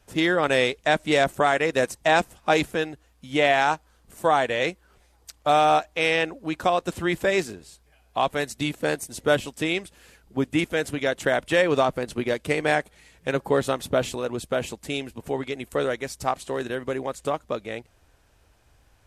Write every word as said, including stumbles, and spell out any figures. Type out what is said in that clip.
here on a F Yeah Friday. That's F hyphen Yeah Friday. Uh, and we call it the three phases, offense, defense, and special teams. With defense, we got Trap J. With offense, we got K-Mac. And, of course, I'm special ed with special teams. Before we get any further, I guess the top story that everybody wants to talk about, gang.